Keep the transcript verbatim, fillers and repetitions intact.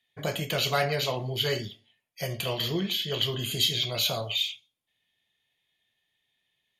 petites banyes al musell, entre els ulls i els orificis nasals.